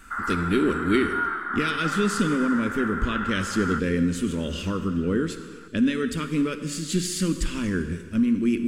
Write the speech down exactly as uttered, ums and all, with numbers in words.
Something new and weird. Yeah, I was listening to one of my favorite podcasts the other day, and this was all Harvard lawyers, and they were talking about, this is just so tired. I mean, we...